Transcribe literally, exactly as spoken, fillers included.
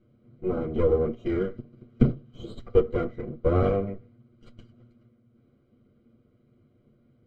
And then the other one here, just clip down from the bottom.